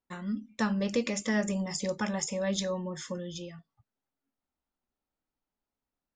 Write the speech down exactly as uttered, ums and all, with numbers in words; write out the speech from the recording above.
Per tant, també té aquesta designació per la seva geomorfologia.